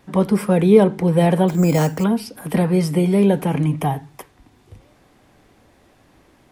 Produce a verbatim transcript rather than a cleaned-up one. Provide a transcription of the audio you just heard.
pot oferir el poder dels miracles a través d'ella i l'eternitat.